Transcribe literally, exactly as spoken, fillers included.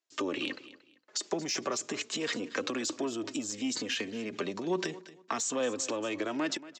истории. С помощью простых техник, которые используют известнейшие в мире полиглоты, осваивать слова и грамматику